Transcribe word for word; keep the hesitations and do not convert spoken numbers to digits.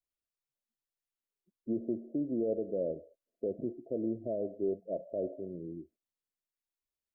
You should see the other guys. They're physically how good at fighting he is.